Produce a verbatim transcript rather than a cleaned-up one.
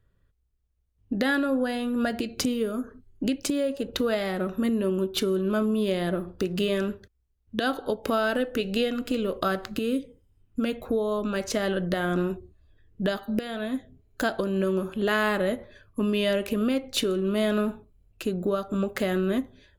Dano weng ma gitiyo gitye ki twero me nongo cul ma myero pi gin dok opore pi gin ki luotgi me kwo macalo dano dok bene ka onongo lare omyero kimed cul meno ki gwok mukene.